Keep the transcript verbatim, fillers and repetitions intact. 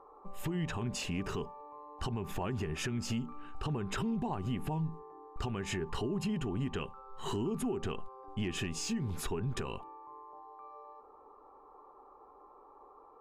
非常奇特。他们繁衍生息，他们称霸一方，他们是投机主义者、合作者，也是幸存者。